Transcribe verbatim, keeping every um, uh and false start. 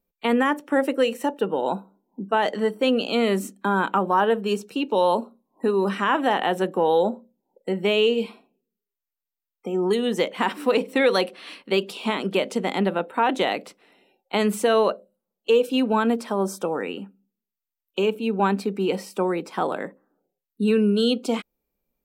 And that's perfectly acceptable. But the thing is, uh, a lot of these people who have that as a goal, they they lose it halfway through. Like, they can't get to the end of a project. And so if you want to tell a story, if you want to be a storyteller, you need to